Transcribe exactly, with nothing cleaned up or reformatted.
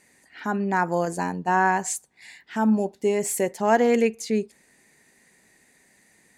هم نوازنده است، هم مبدع ستار الکتریک